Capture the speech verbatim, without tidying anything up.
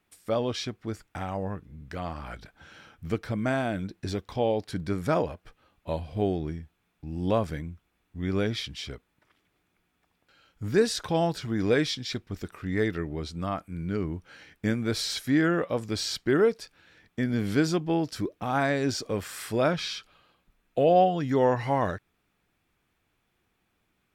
fellowship with our God. The command is a call to develop a holy, loving relationship. This call to relationship with the Creator was not new. In the sphere of the Spirit, invisible to eyes of flesh, all your heart